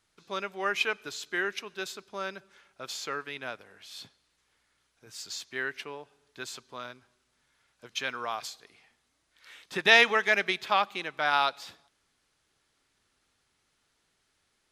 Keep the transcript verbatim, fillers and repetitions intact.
discipline of worship, the spiritual discipline of serving others. It's the spiritual discipline of generosity. Today we're going to be talking about